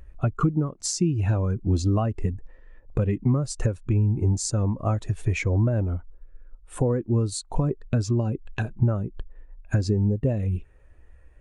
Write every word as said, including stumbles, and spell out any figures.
I could not see how it was lighted, but it must have been in some artificial manner, for it was quite as light at night as in the day.